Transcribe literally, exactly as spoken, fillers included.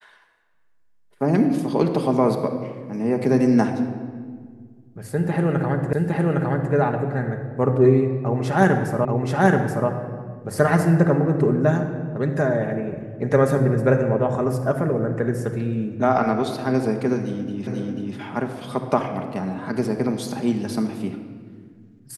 فاهم؟ فقلت خلاص بقى، يعني هي كده دي النهاية. بس انت حلو انك عملت كده، انت حلو انك عملت كده على فكره، انك برضو ايه، او مش عارف بصراحه. بس انا حاسس ان انت كان ممكن تقول لها، طب انت يعني انت مثلا بالنسبه لك الموضوع خلاص اتقفل، ولا انت لسه في. لا انا بص، حاجة زي كده دي دي دي دي عارف خط احمر، يعني حاجة زي كده مستحيل اسامح فيها.